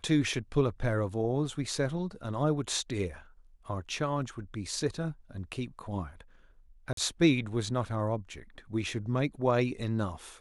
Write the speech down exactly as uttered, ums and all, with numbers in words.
Two should pull a pair of oars, we settled, and I would steer. Our charge would be sitter and keep quiet. As speed was not our object, we should make way enough.